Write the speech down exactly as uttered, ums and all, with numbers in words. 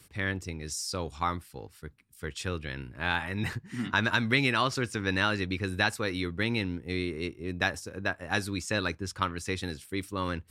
parenting is so harmful for for children, uh, and mm-hmm. I'm I'm bringing all sorts of analogy because that's what you're bringing. That's that, as we said, like this conversation is free flowing.